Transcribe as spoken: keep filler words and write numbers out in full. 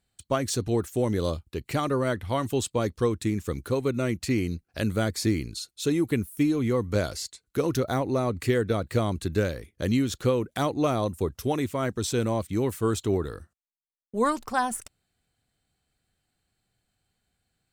Spike Support Formula to counteract harmful spike protein from COVID nineteen and vaccines so you can feel your best. Go to out loud care dot com today and use code OUTLOUD for twenty-five percent off your first order. World-class